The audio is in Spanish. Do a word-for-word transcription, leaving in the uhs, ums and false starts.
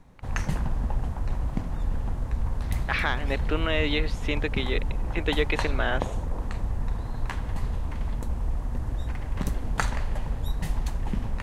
Ajá, Neptuno yo siento que yo siento yo que es el más